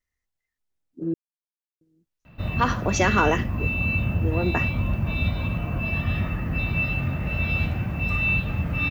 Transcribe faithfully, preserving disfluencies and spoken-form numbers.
嗯，好，我想好了，你你问吧。